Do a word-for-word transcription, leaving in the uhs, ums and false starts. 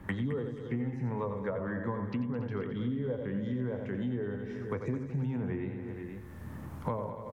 You were experiencing the love of God, where you're going deeper into it year after year after year with His community. Well,